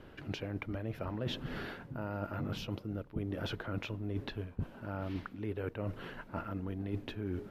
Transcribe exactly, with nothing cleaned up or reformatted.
concern to many families, uh, and it's something that we as a council need to um, lead out on, uh, and we need to